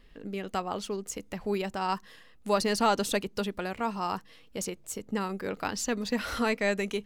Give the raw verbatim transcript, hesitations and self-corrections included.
millä tavalla sulta sitten huijataan vuosien saatossakin tosi paljon rahaa, ja sitten sit ne on kyllä myös semmoisia aika jotenkin